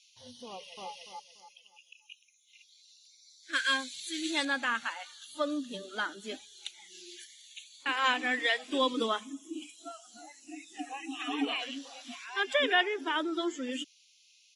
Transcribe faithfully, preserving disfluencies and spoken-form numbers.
看啊，今天的大海风平浪静。看啊，这人多不多？那这边这房子都属于